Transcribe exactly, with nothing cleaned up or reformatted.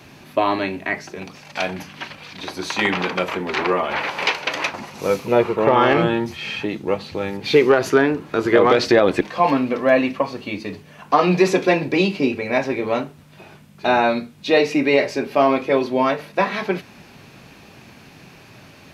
farming accidents. And just assume that nothing was awry. Local, Local crime, crime, sheep rustling. Sheep rustling, that's a good oh, one. Bestiality. Common but rarely prosecuted. Undisciplined beekeeping, that's a good one. Um, J C B accident, farmer kills wife. That happened.